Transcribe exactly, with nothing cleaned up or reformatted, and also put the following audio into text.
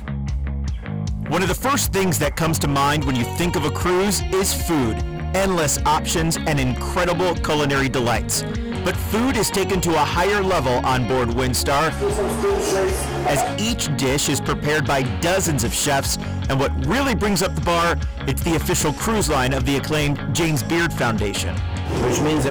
One of the first things that comes to mind when you think of a cruise is food. Endless options and incredible culinary delights. But food is taken to a higher level on board Windstar, as each dish is prepared by dozens of chefs, and what really brings up the bar, it's the official cruise line of the acclaimed James Beard Foundation. Which means